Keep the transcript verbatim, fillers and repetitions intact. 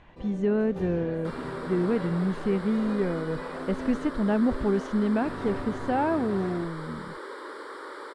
épisode euh, de, ouais, de mini-série. Euh, est-ce que c'est ton amour pour le cinéma qui a fait ça ou...